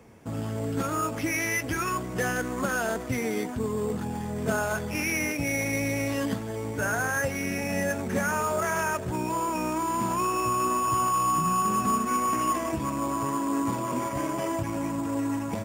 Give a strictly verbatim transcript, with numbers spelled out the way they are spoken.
Untuk hidup dan matiku, tak ingin, tak ingin kau